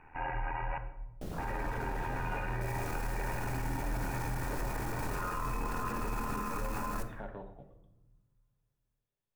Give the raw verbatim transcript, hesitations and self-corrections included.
Rojo.